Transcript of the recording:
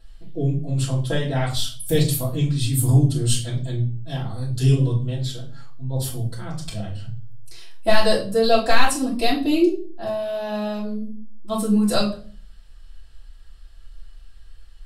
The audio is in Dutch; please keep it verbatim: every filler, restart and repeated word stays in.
om, om zo'n tweedaags festival, inclusief routes en, en ja, driehonderd mensen, om dat voor elkaar te krijgen? Ja, de, de locatie van de camping, uh, want het moet ook